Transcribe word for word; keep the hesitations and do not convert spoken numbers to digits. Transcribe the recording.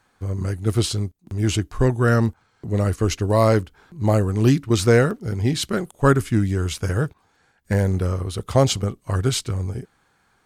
a magnificent music program. When I first arrived, Myron Leet was there, and he spent quite a few years there, and uh, was a consummate artist on the